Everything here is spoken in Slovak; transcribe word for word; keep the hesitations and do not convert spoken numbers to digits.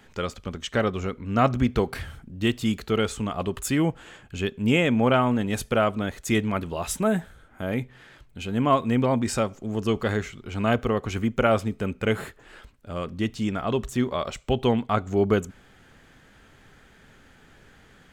teraz to poviem tak škaredo, že nadbytok detí, ktoré sú na adopciu, že nie je morálne nesprávne chcieť mať vlastné, hej, že nemal, nemal by sa v úvodzovkách, že najprv akože vyprázdniť ten trh uh, detí na adopciu a až potom, ak vôbec